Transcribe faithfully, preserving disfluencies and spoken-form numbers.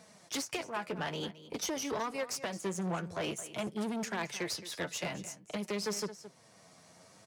Just get Rocket Money. It shows you all of your expenses in one place and even tracks your subscriptions. And if there's a